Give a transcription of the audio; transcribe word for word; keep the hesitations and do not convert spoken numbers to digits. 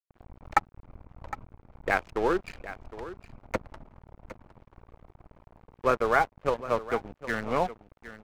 Gas storage. Gas storage. Leather wrap. Tilt and steering wheel.